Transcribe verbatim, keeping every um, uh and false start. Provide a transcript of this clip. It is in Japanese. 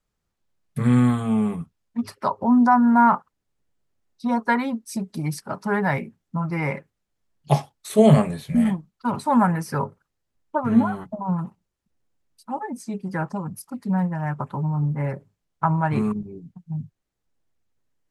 うーん。ちょっと温暖な日当たり地域でしか取れないので、あ、そうなんですね。うん、そう、そうなんですよ。多分な、うん。うん、寒い地域では多分作ってないんじゃないかと思うんで、あんまうり。ん。うん